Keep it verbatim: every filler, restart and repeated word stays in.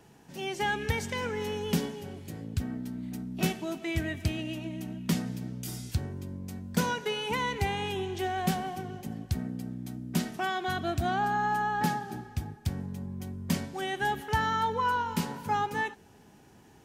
is a mystery. It will be revealed. Could be an angel from up above with a flower from the